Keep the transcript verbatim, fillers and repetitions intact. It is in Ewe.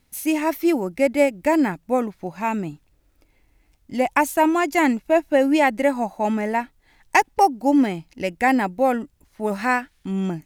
si hafi wòge ɖe Ghana bɔluƒoha me. Le Asamoah Gyan ƒe ƒe wuiadre xɔxɔ me la, ekpɔ gome le Ghana bɔluƒoha me.